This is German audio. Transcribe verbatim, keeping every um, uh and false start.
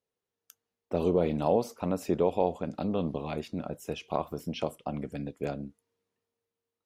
Darüber hinaus kann es jedoch auch in anderen Bereichen als der Sprachwissenschaft angewendet werden.